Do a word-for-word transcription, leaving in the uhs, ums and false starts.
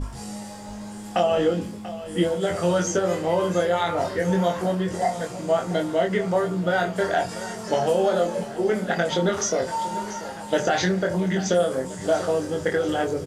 اه يقول بيقول لك هو السبب، هو اللي ضيعنا يا ابني. ما هو بيضيع، ما المهاجم برضه مضيع الفرقه. ما هو لو جون احنا مش هنخسر، بس عشان انت جون جه بسببك. لا خلاص ده انت كده اللي هزمت.